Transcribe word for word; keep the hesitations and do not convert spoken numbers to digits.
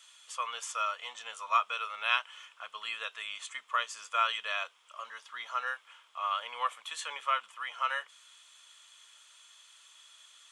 on this uh, engine is a lot better than that. I believe that the street price is valued at under three hundred, uh, anywhere from two seventy-five to three hundred.